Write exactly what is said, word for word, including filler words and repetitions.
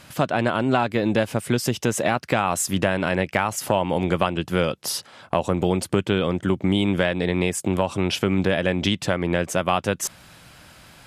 hat eine Anlage, in der verflüssigtes Erdgas wieder in eine Gasform umgewandelt wird. Auch in Brunsbüttel und Lubmin werden in den nächsten Wochen schwimmende L N G-Terminals erwartet.